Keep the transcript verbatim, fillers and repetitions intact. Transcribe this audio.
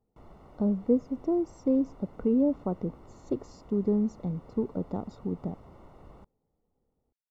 A visitor says a prayer for the six students and two adults who died.